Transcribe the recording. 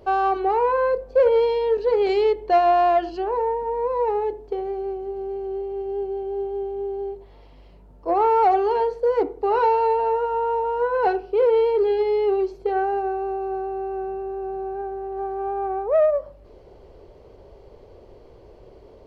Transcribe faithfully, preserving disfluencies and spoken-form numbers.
а маті жита жоті. Колоси похилівся.